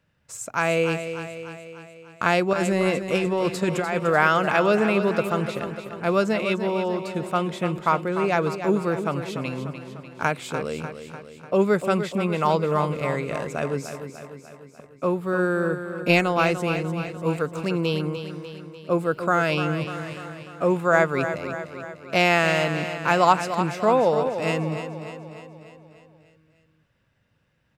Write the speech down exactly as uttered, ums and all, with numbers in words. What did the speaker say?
I I wasn't able to drive around. I wasn't able to function. I wasn't able to function properly. I was over-functioning, actually. Over-functioning in all the wrong areas. I was over-analyzing, over-cleaning, over-crying, over everything. And I lost control, and